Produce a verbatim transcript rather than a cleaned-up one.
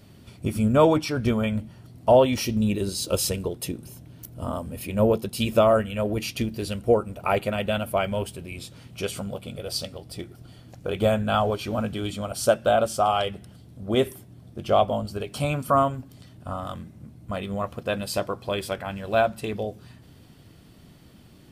If you know what you're doing, all you should need is a single tooth. Um, if you know what the teeth are and you know which tooth is important, I can identify most of these just from looking at a single tooth. But again, now what you want to do is you want to set that aside with the jaw bones that it came from. Um, might even want to put that in a separate place, like on your lab table.